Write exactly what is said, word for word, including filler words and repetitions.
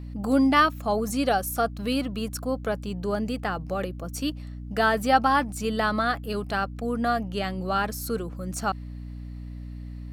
गुन्डा फौजी र सतवीरबिचको प्रतिद्वन्द्विता बढेपछि गाजियाबाद जिल्लामा एउटा पूर्ण ग्याङ वार सुरु हुन्छ।